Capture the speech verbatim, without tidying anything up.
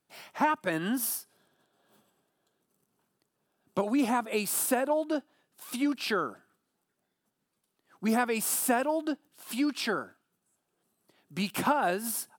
happens, but we have a settled future. We have a settled future because